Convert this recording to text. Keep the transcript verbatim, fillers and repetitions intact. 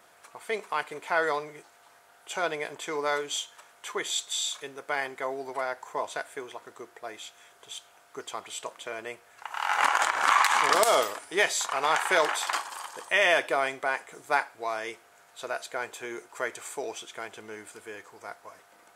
I think I can carry on turning it until those twists in the band go all the way across. That feels like a good place, just good time to stop turning. Whoa, yes, and I felt the air going back that way, so that's going to create a force that's going to move the vehicle that way.